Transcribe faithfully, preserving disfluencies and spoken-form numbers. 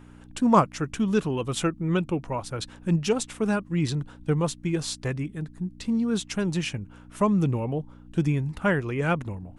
too much or too little of a certain mental process, and just for that reason there must be a steady and continuous transition from the normal to the entirely abnormal.